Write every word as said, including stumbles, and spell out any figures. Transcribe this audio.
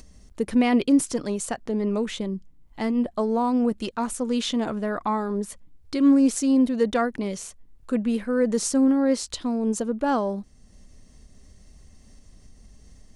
The command instantly set them in motion, and, along with the oscillation of their arms, dimly seen through the darkness, could be heard the sonorous tones of a bell.